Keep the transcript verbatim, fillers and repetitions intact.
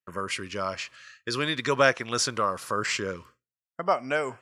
anniversary, Josh, is we need to go back and listen to our first show. How about no?